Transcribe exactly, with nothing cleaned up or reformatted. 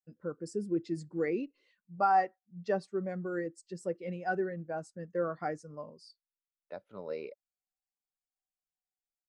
purposes, which is great. But just remember, it's just like any other investment, there are highs and lows. Definitely.